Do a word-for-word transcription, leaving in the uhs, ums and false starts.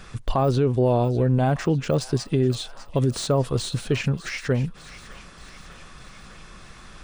of positive law where natural justice is of itself a sufficient restraint.